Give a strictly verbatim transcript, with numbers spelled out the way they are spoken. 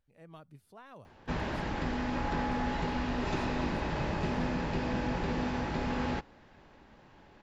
It might be flour.